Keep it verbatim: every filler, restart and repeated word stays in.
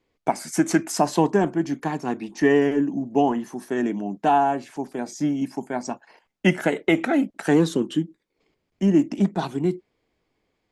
Parce que c'est- c'est- ça sortait un peu du cadre habituel où, bon, il faut faire les montages, il faut faire ci, il faut faire ça. Il crée, et quand il créait son truc, il, était, il parvenait